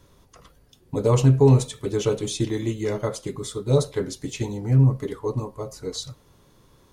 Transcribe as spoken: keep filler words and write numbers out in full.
Мы должны полностью поддержать усилия Лиги арабских государств для обеспечения мирного переходного процесса.